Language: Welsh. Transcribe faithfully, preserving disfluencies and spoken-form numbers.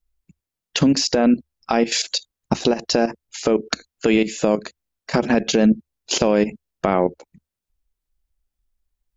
Twngsten, Aifft, Athleta, Ffowc, Ddwyieithog, Carnhedryn, Lloi, Bawb.